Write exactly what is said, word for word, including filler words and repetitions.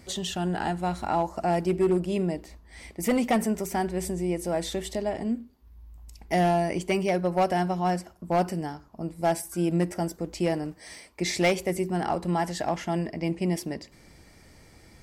schon einfach auch äh, die Biologie mit. Das finde ich ganz interessant, wissen Sie jetzt so als Schriftstellerin. Äh, ich denke ja über Worte einfach als Worte nach und was sie mittransportieren. Und Geschlecht, da sieht man automatisch auch schon den Penis mit.